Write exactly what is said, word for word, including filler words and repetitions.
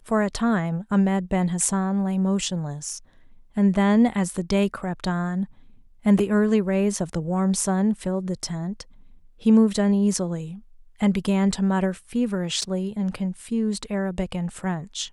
For a time, Ahmed Ben Hassan lay motionless, and then, as the day crept on, and the early rays of the warm sun filled the tent, he moved uneasily and began to mutter feverishly in confused Arabic and French.